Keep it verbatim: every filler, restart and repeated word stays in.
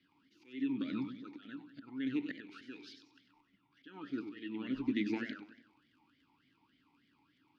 Fading button, click on it, and we're going to hit Edit Fields. General field fading, you want it to be the exact